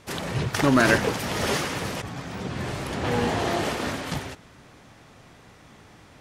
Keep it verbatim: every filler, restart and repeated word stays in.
No matter.